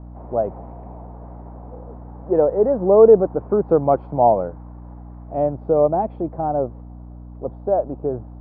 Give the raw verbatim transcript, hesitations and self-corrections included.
like, you know, it is loaded, but the fruits are much smaller. And so I'm actually kind of upset because